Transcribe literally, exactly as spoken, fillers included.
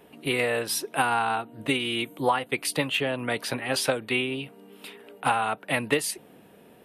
is uh, the life extension makes an S O D, uh, and this